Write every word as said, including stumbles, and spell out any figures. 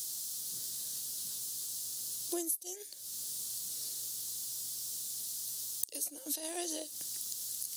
Winston? It's not fair, is it?